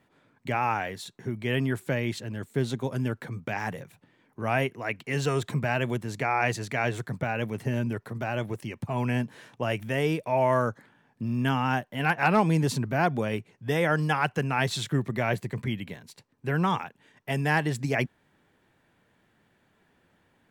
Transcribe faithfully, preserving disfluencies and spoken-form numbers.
guys who get in your face and they're physical and they're combative, right? Like Izzo's combative with his guys. His guys are combative with him. They're combative with the opponent. Like they are not, and I, I don't mean this in a bad way, they are not the nicest group of guys to compete against. They're not. And that is the idea.